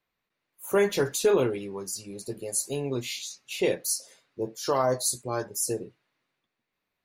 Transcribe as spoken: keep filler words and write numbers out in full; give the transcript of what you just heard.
French artillery was used against English ships that tried to supply the city.